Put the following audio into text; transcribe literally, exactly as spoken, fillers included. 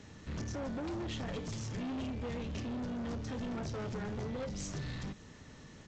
So Banana Shot, it's really very clean, no tugging whatsoever on the lips.